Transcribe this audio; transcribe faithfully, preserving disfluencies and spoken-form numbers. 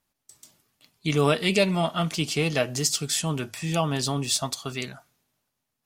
Il aurait également impliqué la destruction de plusieurs maisons du centre-ville.